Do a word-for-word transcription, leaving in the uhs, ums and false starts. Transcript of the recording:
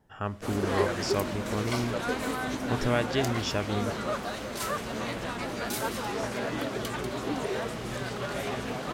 هم پول رو حساب میکنیم متوجه میشویم